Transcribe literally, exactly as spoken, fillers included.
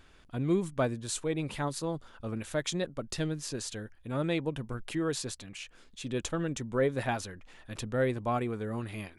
Unmoved by the dissuading counsel of an affectionate but timid sister, and unable to procure assistance, she determined to brave the hazard, and to bury the body with her own hand.